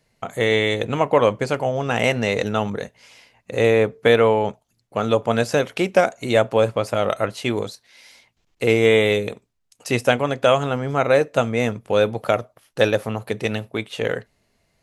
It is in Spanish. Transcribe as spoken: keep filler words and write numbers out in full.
Eh, no me acuerdo, empieza con una N el nombre. Eh, pero cuando lo pones cerquita y ya puedes pasar archivos. Eh, si están conectados en la misma red, también puedes buscar teléfonos que tienen Quick Share.